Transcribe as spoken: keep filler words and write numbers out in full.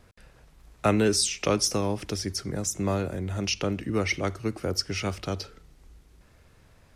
Anne ist stolz darauf, dass sie zum ersten Mal einen Handstand-Überschlag rückwärts geschafft hat.